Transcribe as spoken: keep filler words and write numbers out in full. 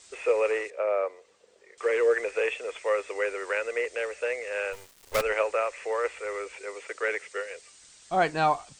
facility. Um, great organization as far as the way that we ran the meet and everything, and weather held out for us. It was it was a great experience. All right, now